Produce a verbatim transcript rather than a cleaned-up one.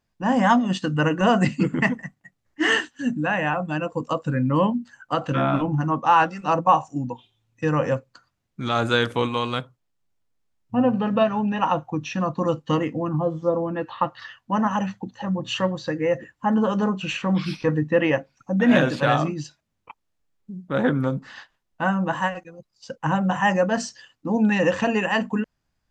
لا يا عم مش للدرجة دي. لا يا عم هناخد قطر النوم. قطر لا النوم هنبقى قاعدين أربعة في أوضة. إيه رأيك؟ لا، زي الفل والله. هنفضل بقى نقوم نلعب كوتشينة طول الطريق ونهزر ونضحك. وأنا عارفكم بتحبوا تشربوا سجاير، هتقدروا تشربوا في الكافيتيريا، الدنيا ماشي هتبقى يا عم، لذيذة. فهمنا. أهم حاجة بس أهم حاجة بس نقوم نخلي العيال كلها